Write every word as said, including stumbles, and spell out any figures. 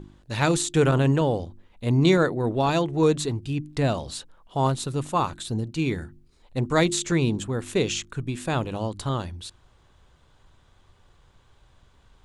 The house stood on a knoll, and near it were wild woods and deep dells, haunts of the fox and the deer, and bright streams where fish could be found at all times.